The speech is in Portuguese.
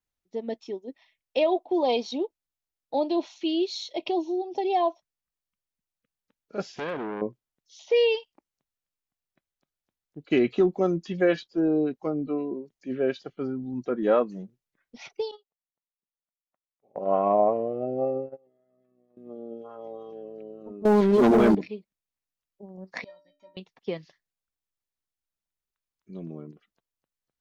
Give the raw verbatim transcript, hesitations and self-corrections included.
da Matilde é o colégio onde eu fiz aquele voluntariado. A sério? Sim. O quê? Aquilo quando tiveste, quando tiveste a fazer voluntariado? Sim. Ah, O não me mundo, lembro. re- o mundo realmente é muito pequeno. Não me lembro.